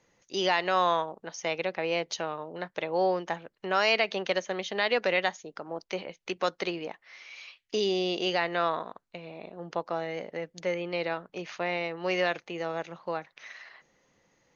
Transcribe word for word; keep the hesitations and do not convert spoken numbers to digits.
y ganó, no sé, creo que había hecho unas preguntas. No era Quién quiere ser millonario, pero era así, como te- tipo trivia. Y, y ganó eh, un poco de, de de dinero y fue muy divertido verlo jugar.